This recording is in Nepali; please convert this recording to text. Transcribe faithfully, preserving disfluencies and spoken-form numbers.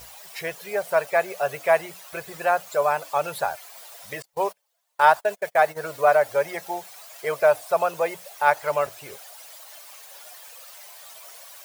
क्षेत्रीय सरकारी अधिकारी पृथ्वीराज चौहान अनुसार विस्फोट आतंककारीहरूद्वारा गरिएको एउटा समन्वयित आक्रमण थियो।